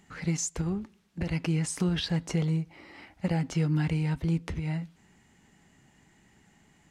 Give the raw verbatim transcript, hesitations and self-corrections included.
Христу, дорогие слушатели Радио Мария в Литве.